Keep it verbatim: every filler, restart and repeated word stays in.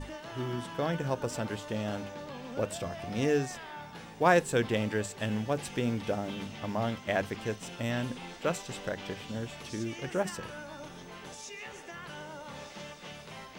who's going to help us understand what stalking is, why it's so dangerous, and what's being done among advocates and justice practitioners to address it.